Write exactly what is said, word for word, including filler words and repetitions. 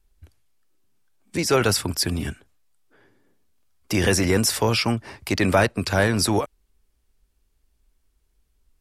Wie soll das funktionieren? Die Resilienzforschung geht in weiten Teilen so